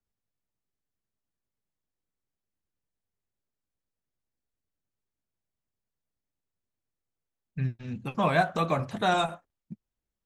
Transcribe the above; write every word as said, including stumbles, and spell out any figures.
Ừ, ừ, đúng rồi á, tôi còn thích ờ,